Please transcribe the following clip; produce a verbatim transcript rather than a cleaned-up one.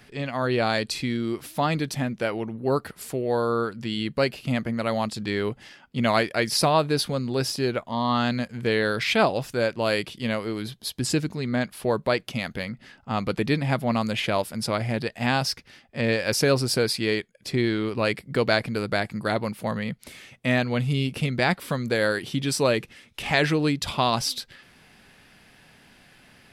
in R E I to find a tent that would work for the bike camping that I want to do. You know, I, I saw this one listed on their shelf that, like, you know, it was specifically meant for bike camping, um, but they didn't have one on the shelf. And so I had to ask a, a sales associate to, like, go back into the back and grab one for me. And when he came back from there, he just, like, casually tossed